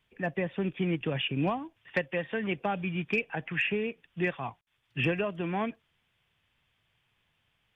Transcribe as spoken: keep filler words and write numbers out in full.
la personne qui nettoie chez moi, cette personne n'est pas habilitée à toucher des rats. Je leur demande